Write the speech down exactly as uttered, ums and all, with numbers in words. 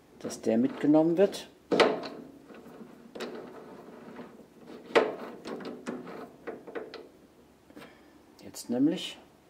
dass der mitgenommen wird. Jetzt nämlich